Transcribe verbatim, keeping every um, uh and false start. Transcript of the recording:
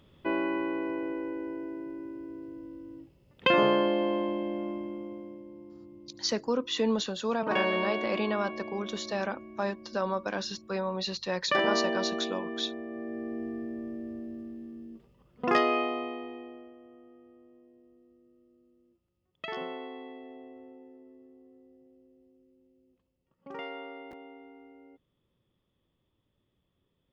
See kurb sündmus on suurepärane näide erinevate kuulduste ja vajutada omapärasest põimumisest üheks väga segaseks looks.